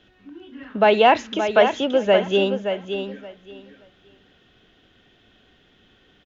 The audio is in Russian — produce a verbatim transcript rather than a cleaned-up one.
боярский спасибо за день